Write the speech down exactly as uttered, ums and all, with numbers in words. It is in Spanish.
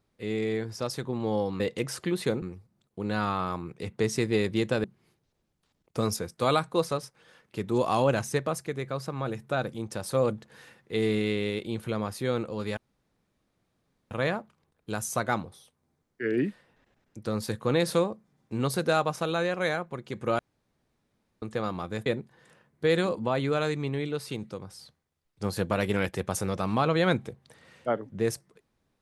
Eh, se hace como de exclusión, una especie de dieta de... Entonces, todas las cosas que tú ahora sepas que te causan malestar, hinchazón, eh, inflamación o diarrea, las sacamos. Ok. Entonces, con eso no se te va a pasar la diarrea porque probablemente es un tema más de cien, pero va a ayudar a disminuir los síntomas. Entonces, para que no le esté pasando tan mal, obviamente. Claro.